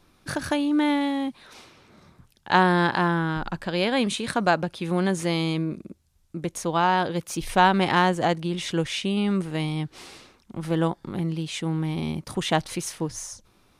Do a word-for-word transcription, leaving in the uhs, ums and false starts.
איך החיים... הקריירה המשיכה בכיוון הזה בצורה רציפה מאז עד גיל שלושים, ולא, אין לי שום תחושת פספוס.